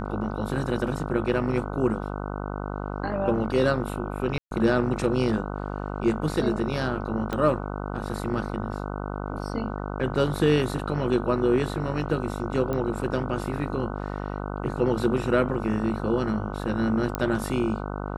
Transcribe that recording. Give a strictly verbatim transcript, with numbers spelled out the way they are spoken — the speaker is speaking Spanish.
como con seres extraterrestres, pero que eran muy oscuros. Como que eran su- sueños que le daban mucho miedo. Y después se le Sí, tenía como terror a esas imágenes. sí, Entonces es como que cuando vio ese momento que sintió como que fue tan pacífico, es como que se puso a llorar porque dijo, bueno, o sea, no, no es tan así